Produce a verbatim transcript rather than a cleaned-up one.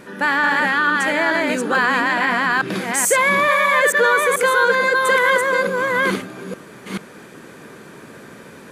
But I'm telling you why. Says close as cold.